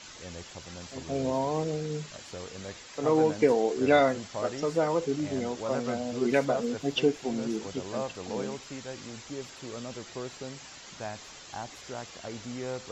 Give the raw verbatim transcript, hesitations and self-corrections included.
in a covenantal relationship. So in a covenant, there are two parties, and whatever good stuff, the faithfulness or the love, the loyalty that you give to another person, that abstract idea